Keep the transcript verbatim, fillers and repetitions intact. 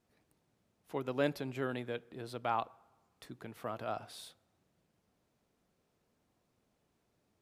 for the Lenten journey that is about to confront us.